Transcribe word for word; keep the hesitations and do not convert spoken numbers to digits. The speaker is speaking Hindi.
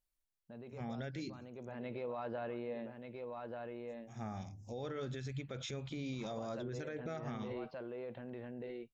नदी के हाँ पास से नदी। पानी के बहने की आवाज आ रही है, बहने की आवाज आ रही है। हाँ और जैसे कि पक्षियों की हवा आवाज चल रही वैसा है टाइप का, ठंडी हाँ। ठंडी, हवा चल रही है ठंडी ठंडी।